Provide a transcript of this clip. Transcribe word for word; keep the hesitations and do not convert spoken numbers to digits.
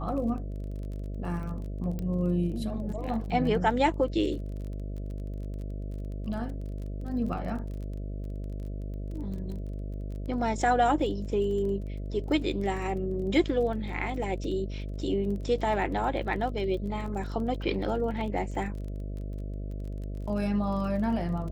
ở luôn á, là một người trong một mối quan Em hiểu hệ cảm giác của chị. đấy, nó như vậy á. Ừm. Nhưng mà sau đó thì thì chị quyết định là dứt luôn hả? Là chị chị chia tay bạn đó để bạn đó về Việt Nam và không nói chuyện nữa luôn hay là sao? Ôi em ơi, nó lại mà